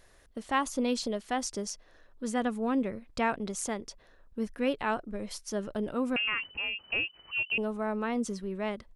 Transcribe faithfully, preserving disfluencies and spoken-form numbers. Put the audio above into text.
The fascination of Festus was that of wonder, doubt, and dissent, with great outbursts of an over over our minds as we read.